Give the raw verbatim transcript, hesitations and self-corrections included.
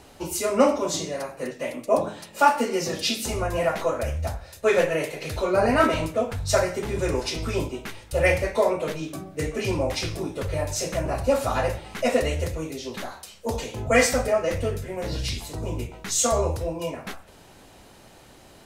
Non considerate il tempo, fate gli esercizi in maniera corretta, poi vedrete che con l'allenamento sarete più veloci, quindi terrete conto di, del primo circuito che siete andati a fare e vedete poi i risultati. Ok, questo abbiamo detto è il primo esercizio, quindi solo pugni in avanti.